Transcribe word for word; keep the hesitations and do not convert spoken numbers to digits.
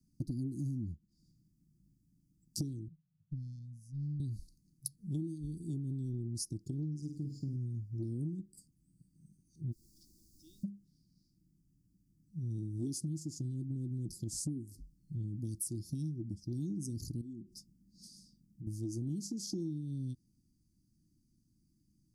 את all in. כן, אז אני, אם אני מסתכל על זה ככה לעומק, יש משהו שמאוד מאוד מאוד חשוב בהצלחה ובכלל, זה אחריות. וזה משהו ש...